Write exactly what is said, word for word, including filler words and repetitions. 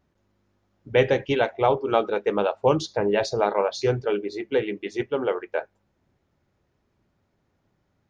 Vet aquí la clau d'un altre tema de fons que enllaça la relació entre el visible i l'invisible amb la veritat.